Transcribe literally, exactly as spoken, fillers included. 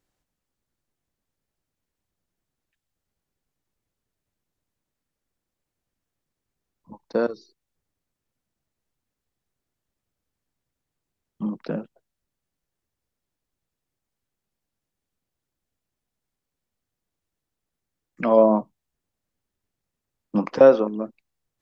ممتاز. ممتاز. اه. ممتاز والله.